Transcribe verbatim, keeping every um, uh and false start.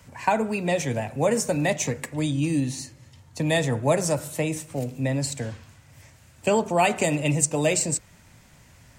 How do we measure that? What is the metric we use to measure what is a faithful minister? Philip Ryken in his Galatians